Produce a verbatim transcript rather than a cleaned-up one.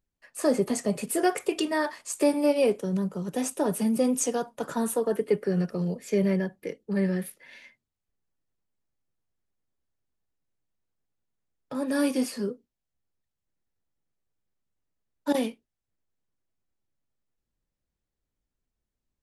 そうですね。確かに哲学的な視点で見ると、なんか私とは全然違った感想が出てくるのかもしれないなって思います。あ、ないです。はい。